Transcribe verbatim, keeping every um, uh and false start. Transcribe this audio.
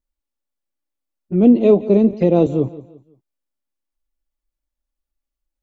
Min ew kirin terazo.